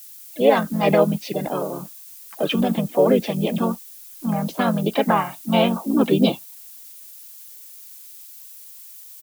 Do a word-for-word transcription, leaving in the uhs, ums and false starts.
Nghĩ là ngày đầu mình chỉ cần ở ở trung tâm thành phố để trải nghiệm thôi. Làm sao mình đi Cát Bà nghe không hợp lý nhỉ?